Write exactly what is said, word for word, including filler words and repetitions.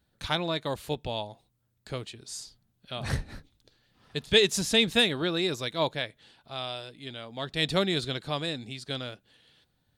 kind of like our football coaches. Uh, it's it's the same thing. It really is. Like, okay, uh, you know, Mark D'Antonio is going to come in. He's going to